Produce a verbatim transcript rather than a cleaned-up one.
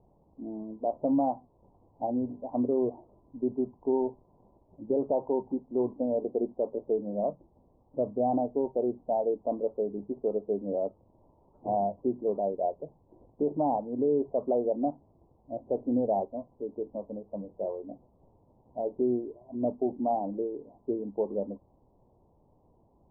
वास्तवमा हामी हाम्रो विद्युतको बेलुकाको पिक लोड चाहिँ अहिले करिब सत्र सय मेगावाट र बिहानको करिब साढे पन्ध्र सयदेखि सोह्र सय मेगावाट पिक लोड आइरहेको छ। त्यसमा हामीले सप्लाई गर्न सकि नै रहेछौँ, त्यसमा कुनै समस्या होइन। केही नपुगमा हामीले केही इम्पोर्ट गर्नु